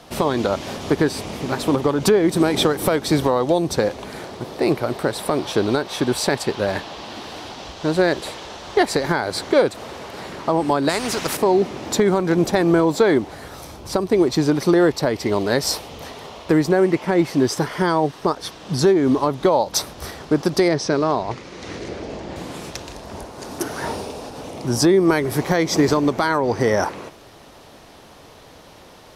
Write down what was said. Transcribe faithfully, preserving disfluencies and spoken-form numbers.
finder, because that's what I've got to do to make sure it focuses where I want it. I think I pressed function and that should have set it there. Has it? Yes, it has. Good. I want my lens at the full two hundred ten millimeter zoom. Something which is a little irritating on this, there is no indication as to how much zoom I've got. With the D S L R, the zoom magnification is on the barrel here.